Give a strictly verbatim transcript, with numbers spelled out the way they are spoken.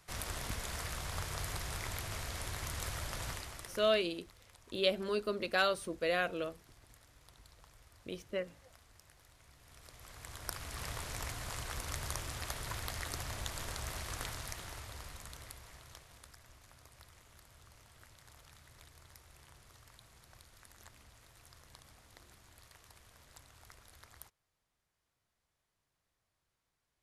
Y, y es muy complicado superarlo, ¿viste?